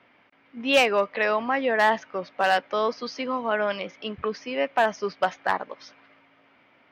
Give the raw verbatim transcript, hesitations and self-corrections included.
Diego creó mayorazgos para todos sus hijos varones, inclusive para sus bastardos.